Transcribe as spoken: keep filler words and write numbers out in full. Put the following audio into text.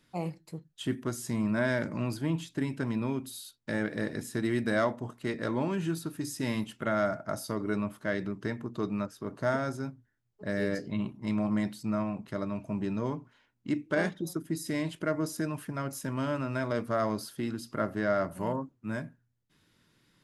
certo. Tipo assim, né? Uns vinte, trinta minutos é, é- seria o ideal, porque é longe o suficiente para a sogra não ficar aí o tempo todo na sua casa, é, Entendi. em, em momentos não que ela não combinou, e perto o Aham. suficiente para você no final de semana, né, levar os filhos para ver a avó, né?